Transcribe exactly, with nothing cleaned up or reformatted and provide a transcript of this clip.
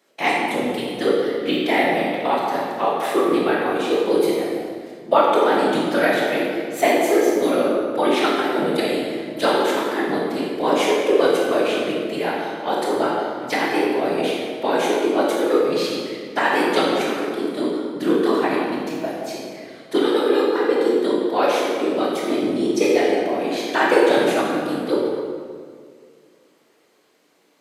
একজন কিন্তু রিটায়ারমেন্ট অর্থাৎ অবসর নেবার বয়সে পৌঁছে যাবে। বর্তমানে যুক্তরাষ্ট্রের সেন্সাস ব্যুরোর পরিসংখ্যান অনুযায়ী জনসংখ্যার মধ্যে পঁয়ষট্টি বছর বয়সী ব্যক্তিরা অথবা যাদের বয়স পঁয়ষট্টি বছরেরও বেশি তাদের জনসংখ্যা কিন্তু দ্রুত হারে বৃদ্ধি পাচ্ছে। তুলনামূলকভাবে কিন্তু পঁয়ষট্টি বছরের নিচে যাদের বয়স তাদের জনসংখ্যা কিন্তু